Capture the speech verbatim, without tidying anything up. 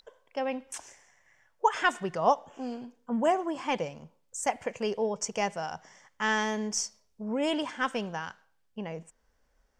going, what have we got mm. and where are we heading, separately or together? And really having that, you know,